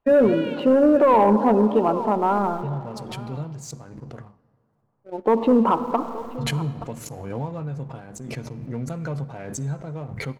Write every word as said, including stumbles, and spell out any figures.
지금 듀도 엄청 인기 많잖아. 어 맞아 듀도 사람들 진짜 많이 보더라. 어, 너 듀 봤어? 듀는 못 봤어. 영화관에서 봐야지 계속 용산 가서 봐야지 하다가 결국